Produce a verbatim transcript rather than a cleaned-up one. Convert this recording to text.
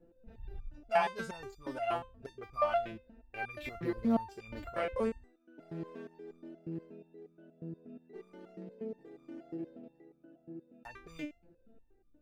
Yeah, just uh, slow down, take the time, and make sure people understand it correctly. I think